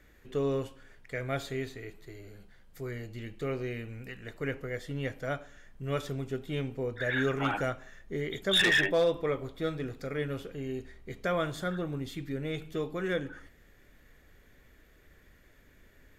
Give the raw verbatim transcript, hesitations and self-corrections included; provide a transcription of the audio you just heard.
Todos, que además es, este, fue director de, de la Escuela Spagazzini hasta no hace mucho tiempo, Darío Rica, eh, están preocupados por la cuestión de los terrenos. Eh, ¿Está avanzando el municipio en esto? ¿Cuál era el,